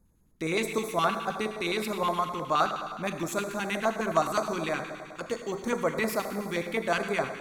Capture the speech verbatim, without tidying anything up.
ਤੇਜ਼ ਤੂਫਾਨ ਅਤੇ ਤੇਜ਼ ਹਵਾਵਾਂ ਤੋਂ ਬਾਅਦ ਮੈਂ ਗੁਸਲਖਾਨੇ ਦਾ ਦਰਵਾਜ਼ਾ ਖੋਲ੍ਹਿਆ ਅਤੇ ਉੱਥੇ ਵੱਡੇ ਸੱਪ ਨੂੰ ਵੇਖ ਕੇ ਡਰ ਗਿਆ।